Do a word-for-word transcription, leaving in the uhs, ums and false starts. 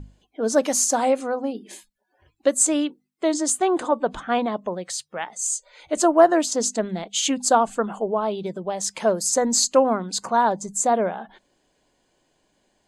It was like a sigh of relief. But see, there's this thing called the Pineapple Express. It's a weather system that shoots off from Hawaii to the West Coast, sends storms, clouds, et cetera.